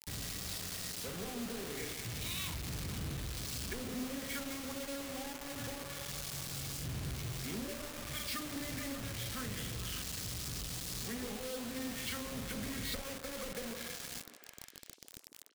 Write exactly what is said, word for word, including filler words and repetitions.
We hold these truths to be self-evident.